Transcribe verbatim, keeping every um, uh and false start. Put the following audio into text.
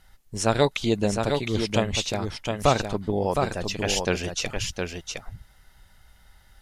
Za rok jeden Za takiego, rok szczęścia, takiego szczęścia warto było warto wydać było resztę, życia. resztę życia.